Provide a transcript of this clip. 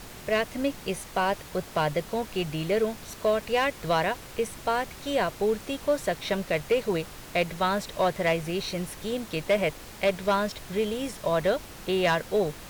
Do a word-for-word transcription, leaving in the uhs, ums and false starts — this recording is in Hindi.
प्राथमिक इस्पात उत्पादकों के डीलरों स्कॉटयार्ड द्वारा इस्पात की आपूर्ति को सक्षम करते हुए एडवांस्ड ऑथराइजेशन स्कीम के तहत advanced release order A R O